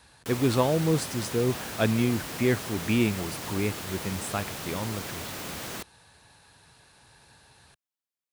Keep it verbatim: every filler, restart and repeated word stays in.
It was almost as though a new fearful being was created within sight of the onlookers.